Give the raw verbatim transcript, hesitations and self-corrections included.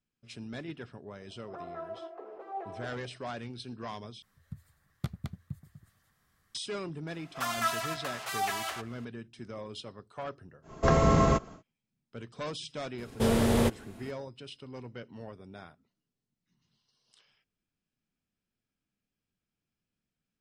in many different ways over the years, in various writings and dramas, assumed many times that his activities were limited to those of a carpenter. But a close study of the scriptures revealed just a little bit more than that.